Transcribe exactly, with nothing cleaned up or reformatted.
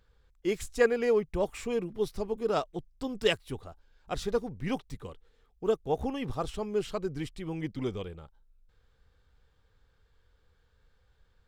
X চ্যানেলে ওই টক শোয়ের উপস্থাপকেরা অত্যন্ত একচোখা আর সেটা খুব বিরক্তিকর। ওরা কখনোই ভারসাম্যের সাথে দৃষ্টিভঙ্গি তুলে ধরে না।